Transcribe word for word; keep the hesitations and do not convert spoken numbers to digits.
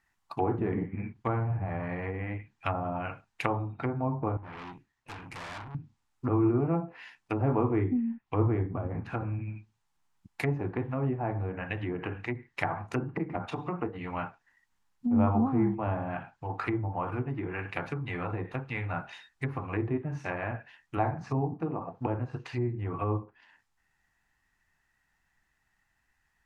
của chuyện quan hệ ờ, trong cái mối quan hệ tình cảm đôi lứa đó. Tôi thấy bởi vì Ừ. bởi vì bản thân cái sự kết nối giữa hai người này nó dựa trên cái cảm tính, cái cảm xúc rất là nhiều mà. Ừ, Và đúng một khi rồi. mà một khi mà mọi thứ nó dựa trên cảm xúc nhiều á thì tất nhiên là cái phần lý trí nó sẽ lắng xuống, tức là một bên nó sẽ thiên nhiều hơn.